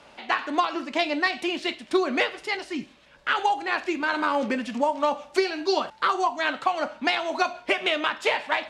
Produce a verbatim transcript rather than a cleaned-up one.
Doctor Martin Luther King in nineteen sixty-two in Memphis, Tennessee. I'm walking down the street, minding my own business, just walking off, feeling good. I walk around the corner, man woke up, hit me in my chest, right?